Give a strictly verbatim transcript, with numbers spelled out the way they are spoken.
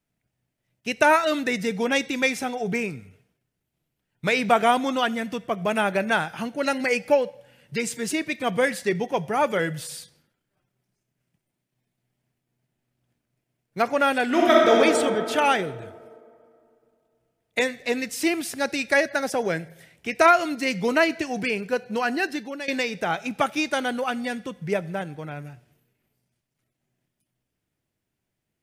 Kitaam day jegunay ti may sang ubing. Maibaga mo no anyan tut pagbanagan na. Hangko lang ma-quote, the specific nga verse, the book of Proverbs, nga kuna na, look at the ways of a child. And, and it seems nga ti kayat nga sawan, kitaam jay gunay ti ubing, kat no anyan jay gunay na ita, ipakita na no anyan tut biagnan, kuna na.